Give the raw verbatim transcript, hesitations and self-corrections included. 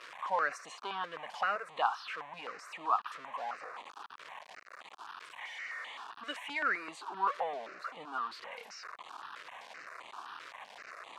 Chorus to stand in the cloud of dust her wheels threw up from the gravel. The Furies were old in those days.